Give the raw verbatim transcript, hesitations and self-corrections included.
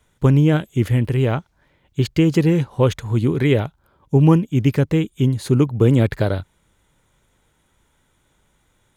ᱯᱟᱹᱱᱤᱭᱟᱹ event ᱨᱮᱭᱟᱜ stage ᱨᱮ host ᱦᱩᱭᱩᱜ ᱨᱮᱭᱟᱜ ᱩᱢᱟᱹᱱ ᱤᱫᱤ ᱠᱟᱛᱮ ᱤᱧ ᱥᱩᱞᱩᱠ ᱵᱟᱹᱧ ᱟᱴᱠᱟᱨᱟ ᱾